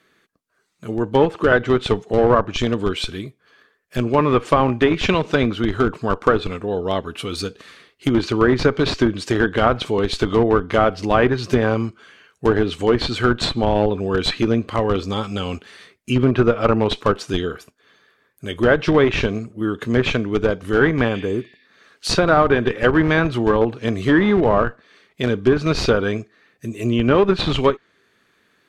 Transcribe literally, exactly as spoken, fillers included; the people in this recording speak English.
Now, we're both graduates of Oral Roberts University, and one of the foundational things we heard from our president, Oral Roberts, was that he was to raise up his students to hear God's voice, to go where God's light is dim, where his voice is heard small, and where his healing power is not known, even to the uttermost parts of the earth. And at graduation, we were commissioned with that very mandate, sent out into every man's world, and here you are in a business setting, and, and you know this is what